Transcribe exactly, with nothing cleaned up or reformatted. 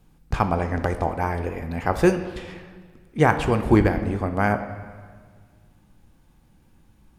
ทำอะไรกันไปต่อได้เลยนะครับซึ่งอยากชวนคุยแบบนี้ก่อนว่า